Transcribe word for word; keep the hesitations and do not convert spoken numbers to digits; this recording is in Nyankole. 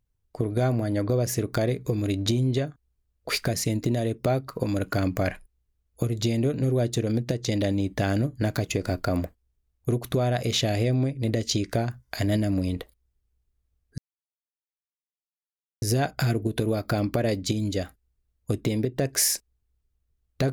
kuruga aha mwanya gw'abasirukare omuri Jinja kuhika Centenary Park omuri Kampala. Orugyendo n'orwa kilomita kyenda n'itaano n'akacweka kamwe rukutwara eshaaha emwe n'edakiika ana na mwenda. Za aha ruguuto rwa Kampala Jinja otembe taxi